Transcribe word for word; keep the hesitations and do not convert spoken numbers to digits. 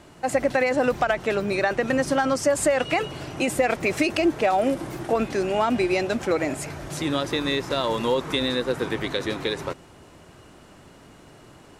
La Secretaría de Salud para que los migrantes venezolanos se acerquen y certifiquen que aún continúan viviendo en Florencia. Si no hacen esa o no tienen esa certificación, ¿qué les pasa?